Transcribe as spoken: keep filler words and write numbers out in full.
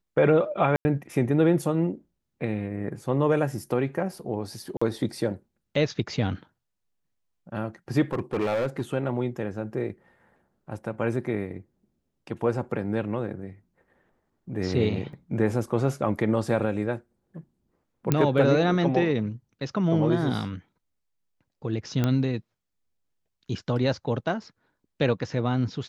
Pero, a ver, ent- si entiendo bien, ¿son, eh, ¿son novelas históricas o es, o es ficción? Es ficción. Ah, ok. Pues sí, por, por la verdad es que suena muy interesante. Hasta parece que, que puedes aprender, ¿no? De, de, Sí. de, de esas cosas, aunque no sea realidad. Porque No, también, como, verdaderamente es como como dices, una colección de historias cortas, pero que se van